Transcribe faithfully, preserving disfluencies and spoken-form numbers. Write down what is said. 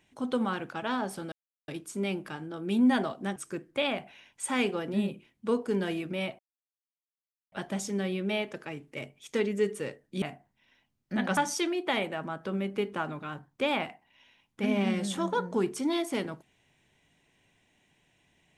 こともあるから、そのいちねんかんのみんなのなんか作って、最後うん。に僕の夢、私の夢とか言って、一人ずつ言え、うなんか冊ん。子みたいなまとめてたのがあって、うん。うで、ん。小学校うん。いちねん生の